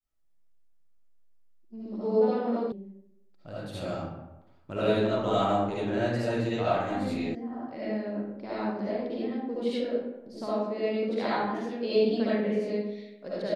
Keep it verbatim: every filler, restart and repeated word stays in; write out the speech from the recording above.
अच्छा, मतलब इतना पुराना हो के भी ना इतनी सारी चीजें काटनी चाहिए। क्या होता है कि ना कुछ सॉफ्टवेयर या कुछ ऐप ना सिर्फ एक ही कंट्री से